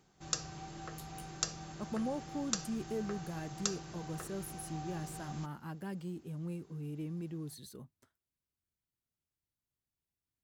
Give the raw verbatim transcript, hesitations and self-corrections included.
Okpomọkụ dị elu ga-adị ogo Celsius iri asaa ma agaghị enwe ohere mmiri ozuzo.